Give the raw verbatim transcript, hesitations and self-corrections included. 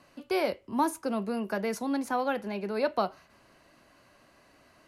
ってマスクの文化でそんなに騒がれてないけど、やっぱ